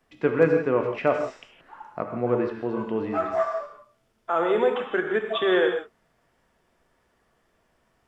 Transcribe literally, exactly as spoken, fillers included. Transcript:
Ще влезете в час, ако мога да използвам този израз. Ами имайки предвид, че